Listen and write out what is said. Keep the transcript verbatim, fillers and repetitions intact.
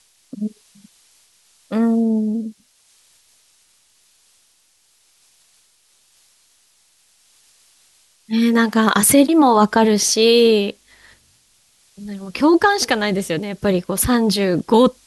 うん。ね、なんか焦りもわかるし、なんかもう共感しかないですよね。やっぱりこうさんじゅうごっ